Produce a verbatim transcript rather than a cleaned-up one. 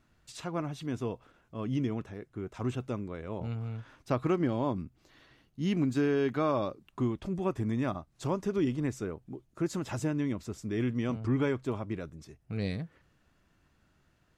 차관을 하시면서 어, 이 내용을 다, 그 다루셨던 거예요. 음. 자, 그러면 이 문제가 그 통보가 됐느냐? 저한테도 얘기는 했어요. 뭐 그렇지만 자세한 내용이 없었습니다. 예를 들면 음. 불가역적 합의라든지. 네.